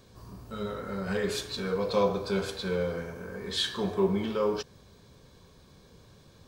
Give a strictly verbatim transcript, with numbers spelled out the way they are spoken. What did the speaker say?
Uh, heeft uh, wat dat betreft uh, is compromisloos.